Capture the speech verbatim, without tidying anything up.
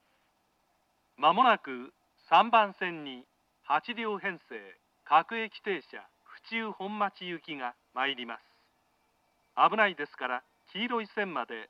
まもなくさんばん線にはち両編成各駅停車府中本町行きが参ります。危ないですから黄色い線まで